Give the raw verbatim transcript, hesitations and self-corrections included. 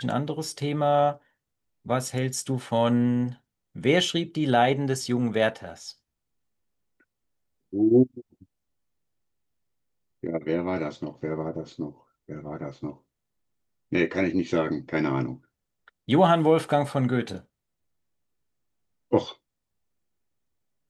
Ein anderes Thema. Was hältst du von Wer schrieb die Leiden des jungen Werthers? Oh, ja, wer war das noch? Wer war das noch? Wer war das noch? Nee, kann ich nicht sagen. Keine Ahnung. Johann Wolfgang von Goethe. Och,